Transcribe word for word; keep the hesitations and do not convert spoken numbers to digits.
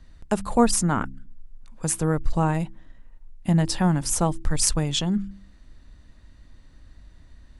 "Of course not," was the reply, in a tone of self-persuasion.